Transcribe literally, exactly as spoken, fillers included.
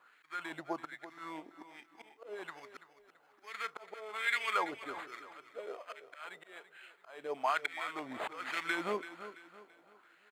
వెళ్ళిపోతుంది వెళ్ళిపోతుంది దానికి ఆయన మాట మాటలో విశ్వాసం లేదు.